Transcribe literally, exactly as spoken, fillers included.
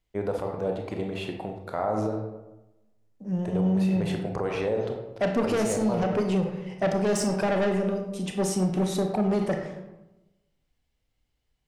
meio da faculdade querer mexer com casa, entendeu? Comecei a mexer com um projeto. É porque assim, uma... rapidinho, é porque assim, o cara vai vendo que, tipo assim, o professor comenta